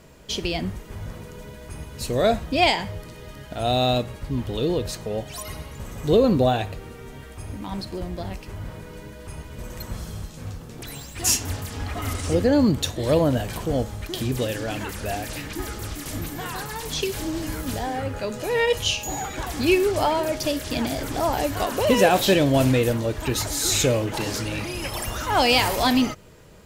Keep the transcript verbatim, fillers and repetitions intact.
Should be in. Sora? Yeah. Uh, blue looks cool. Blue and black. Your mom's blue and black. Look at him twirling that cool Keyblade around his back. I'm shooting you like a bitch. You are taking it like a bitch. His outfit in one made him look just so Disney. Oh yeah, well I mean,